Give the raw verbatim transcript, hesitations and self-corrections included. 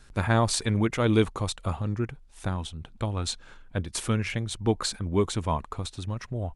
The house in which I live cost a hundred thousand dollars, and its furnishings, books, and works of art cost as much more.